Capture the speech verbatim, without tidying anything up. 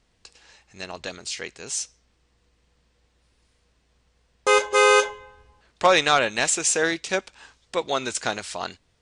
and then I'll demonstrate this. Probably not a necessary tip, but one that's kind of fun.